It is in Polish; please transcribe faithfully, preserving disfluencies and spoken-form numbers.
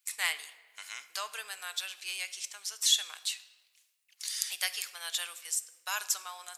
tknęli. Mhm. Dobry menadżer wie, jak ich tam zatrzymać. I takich menadżerów jest bardzo mało na